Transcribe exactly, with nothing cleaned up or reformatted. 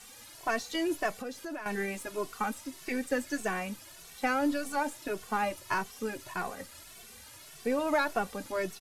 Questions that push the boundaries of what constitutes as design challenges us to apply its absolute power. We will wrap up with words